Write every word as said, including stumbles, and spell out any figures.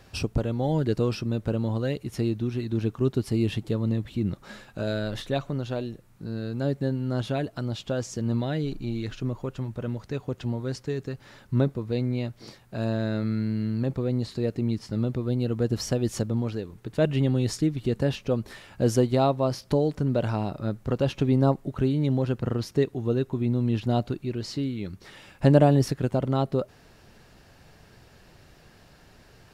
Що перемога, для того, щоб ми перемогли, і це є дуже і дуже круто, це є життєво необхідно. Е, шляху, на жаль, е, навіть не на жаль, а на щастя немає, і якщо ми хочемо перемогти, хочемо вистояти, ми повинні, е, ми повинні стояти міцно, ми повинні робити все від себе можливе. Підтвердження моїх слів є те, що заява Столтенберга е, про те, що війна в Україні може перерости у велику війну між НАТО і Росією. Генеральний секретар НАТО